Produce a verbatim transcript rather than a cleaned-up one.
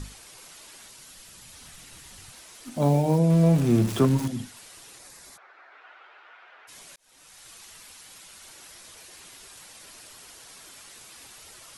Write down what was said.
Oh gitu.